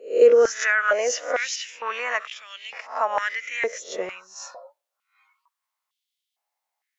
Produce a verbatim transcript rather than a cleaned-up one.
It was Germany's first fully electronic commodity exchange.